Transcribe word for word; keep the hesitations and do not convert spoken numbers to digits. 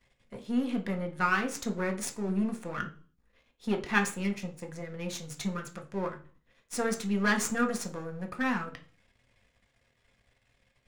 that he had been advised to wear the school uniform. He had passed the entrance examinations two months before, so as to be less noticeable in the crowd.